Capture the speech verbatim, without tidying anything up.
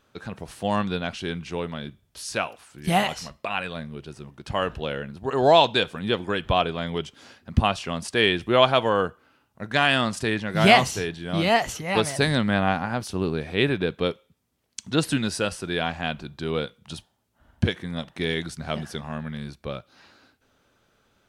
kind of perform than actually enjoy myself. You yes. know, like my body language as a guitar player. And we're, we're all different. You have a great body language and posture on stage. We all have our, our guy on stage and our guy yes. off stage, you know? Yes, yeah, But man. singing, man, I, I absolutely hated it. But just through necessity, I had to do it. Just picking up gigs and having yeah. to sing harmonies. But